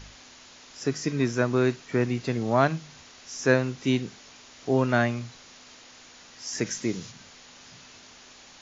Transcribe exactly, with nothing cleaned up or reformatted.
sixteen December twenty twenty-one, seventeen oh nine sixteen.